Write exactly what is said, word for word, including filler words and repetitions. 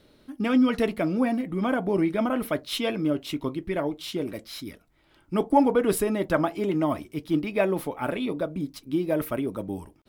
Ne onyuol tarik ang'wen dwe mar aboro higa mar aluf achiel mia ochiko gi piero auchiel gachiel. Nokwongo bedo seneta ma Illinois e kind higa aluf ariyo gabich gi higa aluf ariyo gaboro.